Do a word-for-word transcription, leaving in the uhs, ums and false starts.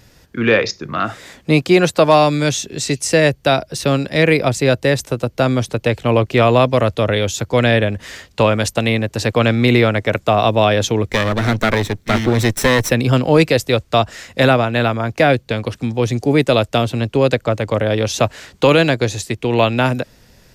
yleistymään. Niin kiinnostavaa on myös sit se, että se on eri asia testata tämmöistä teknologiaa laboratoriossa koneiden toimesta niin, että se kone miljoona kertaa avaa ja sulkee ja vähän tärisyttää, mm. kuin sitten se, että sen ihan oikeasti ottaa elävään elämään käyttöön, koska mä voisin kuvitella, että tämä on sellainen tuotekategoria, jossa todennäköisesti tullaan nähdä,